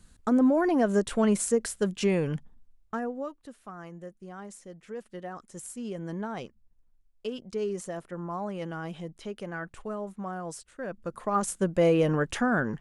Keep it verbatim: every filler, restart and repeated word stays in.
On the morning of the twenty-sixth of June, I awoke to find that the ice had drifted out to sea in the night, eight days after Molly and I had taken our twelve miles trip across the bay and return.